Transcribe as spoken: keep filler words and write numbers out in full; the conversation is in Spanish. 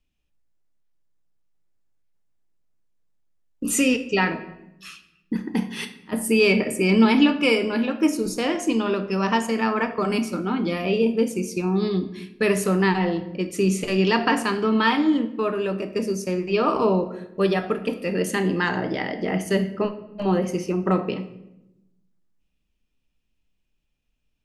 Sí, claro. Así es, así es. No es lo que, no es lo que sucede, sino lo que vas a hacer ahora con eso, ¿no? Ya ahí es decisión personal. Eh, Si seguirla pasando mal por lo que te sucedió o, o ya porque estés desanimada, ya, ya eso es como, como decisión propia.